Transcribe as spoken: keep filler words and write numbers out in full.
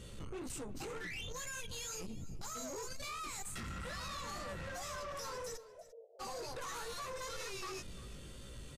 I'm so good. What are you? Oh, mess! No! Welcome to... Oh, God!